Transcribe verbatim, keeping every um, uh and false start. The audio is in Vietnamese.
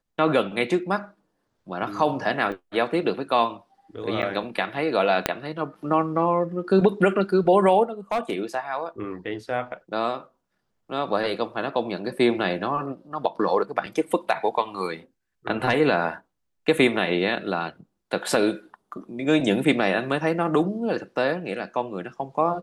nó gần ngay trước mắt mà nó ừ. không thể nào giao tiếp được với con. Đúng tự nhiên cũng cảm thấy gọi là cảm thấy nó nó nó, nó cứ bứt rứt, nó cứ bối rối, nó cứ khó chịu sao á. Ừ, chính xác đó. Nó vậy thì không phải nó công nhận cái phim này nó nó bộc lộ được cái bản chất phức tạp của con người. Ừ. Anh thấy là cái phim này á, là thật sự những những phim này anh mới thấy nó đúng là thực tế, nghĩa là con người nó không có